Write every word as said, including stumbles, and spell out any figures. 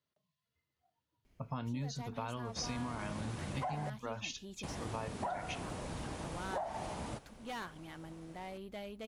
Upon news of the Battle of Seymour Island, Viking rushed to provide protection. ทุกอย่างเนี่ยมันได้ได้ได้